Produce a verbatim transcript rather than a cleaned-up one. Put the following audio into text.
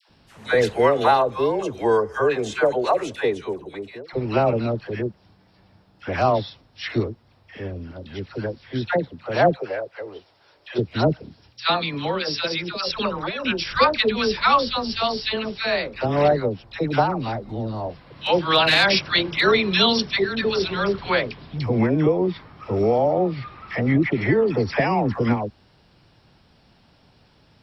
Thanks, Warren. Loud booms were heard in several other states over the weekend. It was loud enough that it, the house shook, and uh, just for that few seconds. But after that, there was just nothing. Tommy Morris says he thought someone rammed a truck into his house on South Santa Fe. Kind of like a big dynamite going off. Over on Ash Street, Gary Mills figured it was an earthquake. The windows, the walls, and you could hear the sound from out